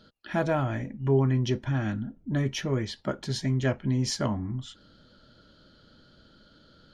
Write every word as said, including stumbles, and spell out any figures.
Had I, born in Japan, no choice but to sing Japanese songs?